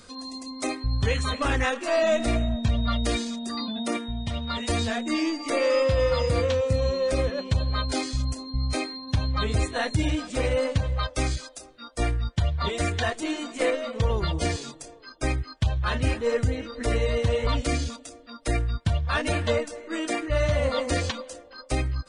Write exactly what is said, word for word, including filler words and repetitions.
Next man again, Mister D J, Mister D J, Mister D J, oh, I need a replay, I need a replay.